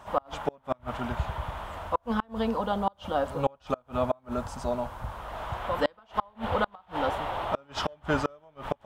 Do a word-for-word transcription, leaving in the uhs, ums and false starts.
Sportwagen natürlich. Hockenheimring oder Nordschleife? Nordschleife, da waren wir letztens auch noch. Selber schrauben oder machen lassen? Also wir schrauben viel selber mit Papa